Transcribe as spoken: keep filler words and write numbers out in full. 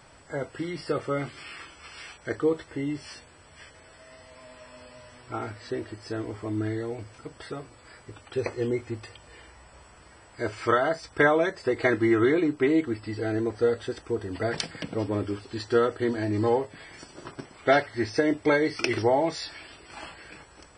a piece of a, a good piece. I think it's um, of a male. Oops, oh, it just emitted a frass pellet. They can be really big with these animals. So just put him back. Don't want to disturb him anymore. Back to the same place it was.